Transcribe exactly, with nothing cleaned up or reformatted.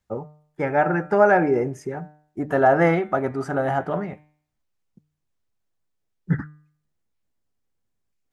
que agarre toda la evidencia y te la dé para que tú se la dejes a tu amiga.